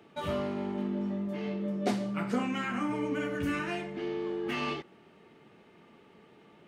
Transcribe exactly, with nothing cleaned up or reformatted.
I come right home every night.